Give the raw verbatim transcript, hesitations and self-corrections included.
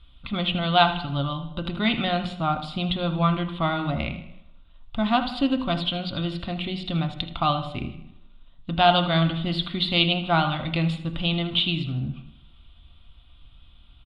Commissioner laughed a little, but the great man's thoughts seemed to have wandered far away, perhaps to the questions of his country's domestic policy, the battleground of his crusading valor against the Panem Cheesemen.